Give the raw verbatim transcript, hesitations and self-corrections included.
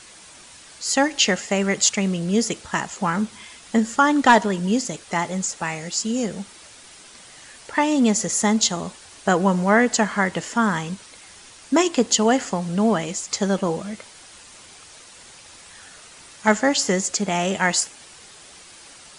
Search your favorite streaming music platform and find godly music that inspires you. Praying is essential, but when words are hard to find, make a joyful noise to the Lord. Our verses today are